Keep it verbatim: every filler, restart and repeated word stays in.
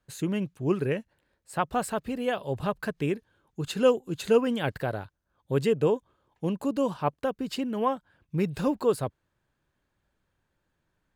Swimming pool ᱨᱮ ᱥᱟᱯᱷᱟᱼᱥᱟᱯᱷᱤ ᱨᱮᱭᱟᱜ ᱚᱵᱷᱟᱵᱽ ᱠᱷᱟᱹᱛᱤᱨ ᱩᱪᱷᱞᱟᱹᱣ ᱩᱪᱷᱞᱟᱹᱣ ᱤᱧ ᱟᱴᱠᱟᱨᱟ ᱚᱡᱮ ᱫᱚ ᱩᱱᱠᱩ ᱫᱚ ᱦᱟᱯᱛᱟ ᱯᱤᱪᱷᱤ ᱱᱚᱶᱟ ᱢᱤᱫ ᱫᱷᱟᱣ ᱠᱚ ᱥᱟᱯᱷᱟᱭᱟ ᱾